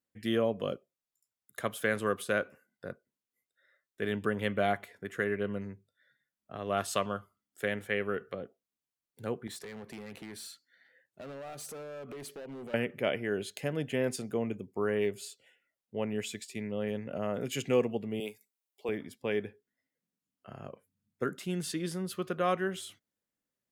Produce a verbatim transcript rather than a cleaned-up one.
deal, but Cubs fans were upset that they didn't bring him back. They traded him in uh, last summer. Fan favorite, but nope, he's staying with the Yankees. And the last uh, baseball move I got here is Kenley Jansen going to the Braves, one year, sixteen million dollars. Uh, it's just notable to me. Play, he's played uh, thirteen seasons with the Dodgers.